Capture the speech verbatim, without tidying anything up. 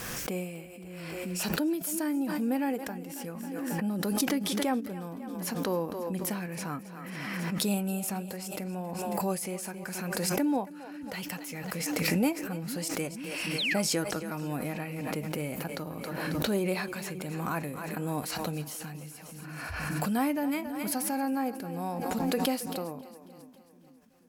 で里光さんに褒められたんですよ。あのドキドキキャンプの佐藤光晴さん、芸人さんとしても構成作家さんとしても大活躍してるね。あのそしてラジオとかもやられてて、あとトイレ博士でもあるあの里光さんですよ。この間ね、おささらナイトのポッドキャスト